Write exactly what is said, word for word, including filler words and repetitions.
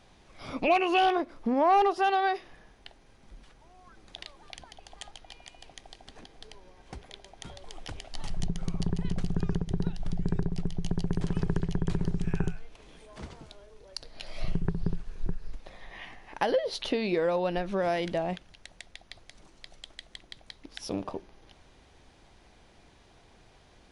Muertos enemy! Muertos enemy! I lose two euro whenever I die. Some cool.